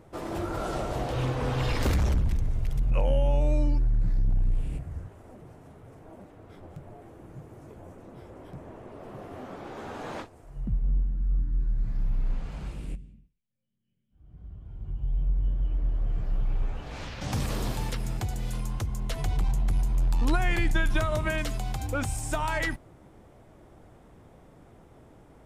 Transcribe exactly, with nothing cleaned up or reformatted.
Ladies and gentlemen, the Cypher